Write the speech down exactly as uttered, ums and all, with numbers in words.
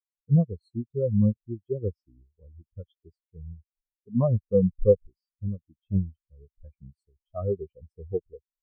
Another suitor might feel jealousy while he touched this string, but my firm purpose cannot be changed by a passion so childish and so hopeless.